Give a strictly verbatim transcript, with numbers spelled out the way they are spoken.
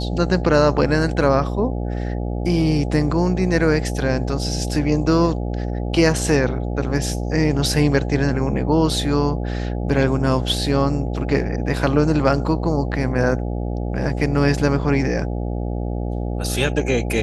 una temporada buena en el trabajo y tengo un dinero extra, entonces estoy viendo qué hacer. Tal vez, eh, no sé, invertir en algún negocio, ver alguna opción, porque dejarlo en el banco como que me da, me da que no es la mejor idea. Pues fíjate que, que